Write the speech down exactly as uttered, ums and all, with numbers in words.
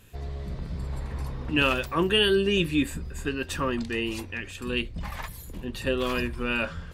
No, I'm going to leave you f for the time being, actually, until I've uh,